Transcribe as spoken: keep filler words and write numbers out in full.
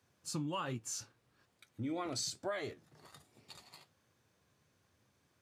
some lights. And you want to spray it.